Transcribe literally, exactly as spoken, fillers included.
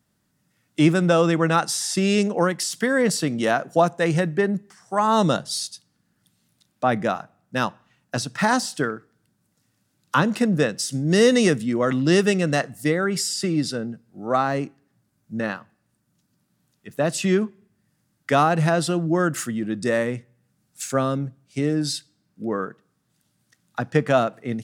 even though they were not seeing or experiencing yet what they had been promised by God. Now, as a pastor, I'm convinced many of you are living in that very season right now. If that's you, God has a word for you today from His Word. I pick up in